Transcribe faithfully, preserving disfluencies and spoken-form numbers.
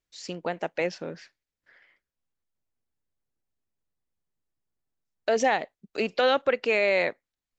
cincuenta pesos. O sea, y todo porque